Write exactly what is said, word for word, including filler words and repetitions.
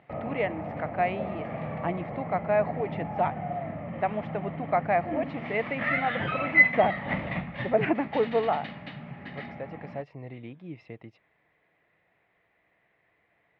ту реальность, какая есть, а не в ту, какая хочется. Потому что вот ту, какая хочется, это еще надо потрудиться, чтобы она такой была. Вот, кстати, касательно религии и всей этой